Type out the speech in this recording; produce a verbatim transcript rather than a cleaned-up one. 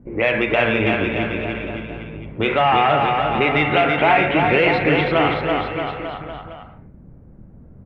They became happy because they did not try to grace Krishna.